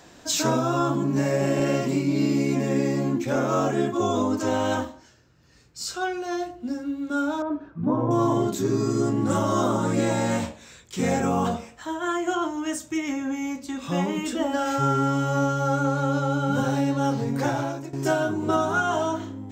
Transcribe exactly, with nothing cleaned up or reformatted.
처음 내리는 별보다 설레는 마음 모두 너에게로 I always be with you baby 나의 맘을 가득 담아